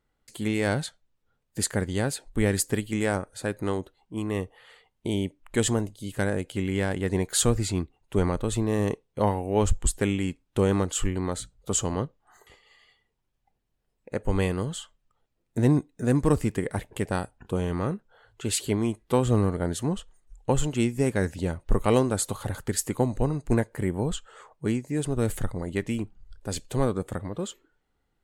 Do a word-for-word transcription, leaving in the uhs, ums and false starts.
κοιλιάς, της καρδιάς, που η αριστερή κοιλιά, side note, είναι η πιο σημαντική κοιλιά για την εξώθηση του αίματος. Είναι ο αγωγός που στέλνει το αίμα της ούλης μας στο σώμα. Επομένως, δεν, δεν προωθείται αρκετά το αίμα και ισχυμεί τόσο ο οργανισμός όσο και η ίδια η καρδιά, προκαλώντας το χαρακτηριστικό πόνο που είναι ακριβώς ο ίδιος με το έμφραγμα. Γιατί τα συμπτώματα του έμφραγματος